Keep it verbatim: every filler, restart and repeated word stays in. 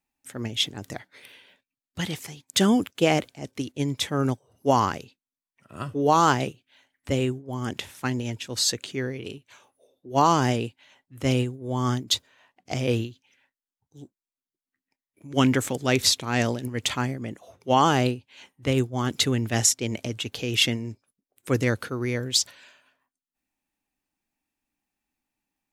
information out there. But if they don't get at the internal why, uh. why they want financial security, why they want a wonderful lifestyle in retirement, why they want to invest in education for their careers,